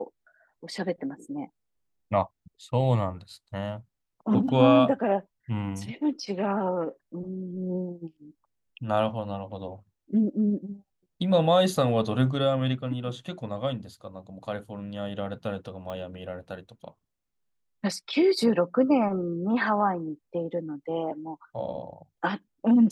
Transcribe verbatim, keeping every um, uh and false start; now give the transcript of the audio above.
を喋ってますね。あ、そうなんですね。僕は、だから、うん、随分違う。うん、なるほど、なるほど。うんうんうん、今、マイさんはどれぐらいアメリカにいらっしゃる？結構長いんですか？なんかもうカリフォルニアいられたりとか、マイアミいられたりとか。私、きゅうじゅうろくねんにハワイに行っているので、もう、ああ、うん、